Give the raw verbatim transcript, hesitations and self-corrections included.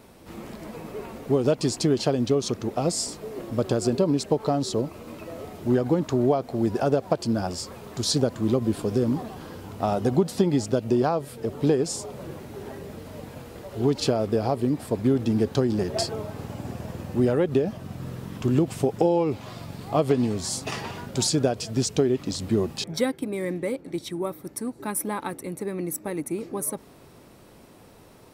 Well, that is still a challenge also to us, but as Entebbe Municipal Council, we are going to work with other partners to see that we lobby for them. Uh, the good thing is that they have a place which uh, they're having for building a toilet. We are ready to look for all avenues to see that this toilet is built. Jackie Mirembe, the Chiwafutu councillor at Entebbe Municipality, was